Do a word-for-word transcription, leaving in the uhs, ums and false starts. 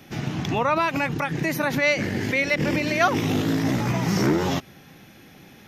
Mura mag nagpractice ra si Philip Emilio.